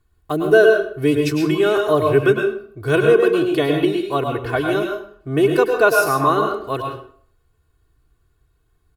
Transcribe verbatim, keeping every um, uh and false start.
अंदर, वे चूड़ियाँ और रिबन, घर में बनी कैंडी और मिठाइयाँ, मेकअप का सामान और